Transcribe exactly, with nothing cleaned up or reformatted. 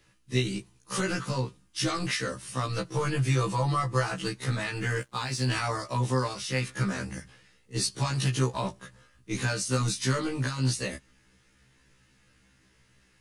the critical juncture from the point of view of Omar Bradley, Commander Eisenhower, overall Chief Commander, is Pointe du Hoc, because those German guns there,